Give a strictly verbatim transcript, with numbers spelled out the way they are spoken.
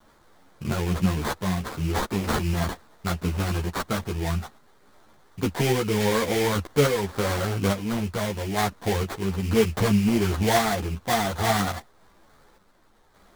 There was no response from the station, not, not the then had expected one. The corridor, or thoroughfare, that linked all the lock ports was a good ten meters wide and five high.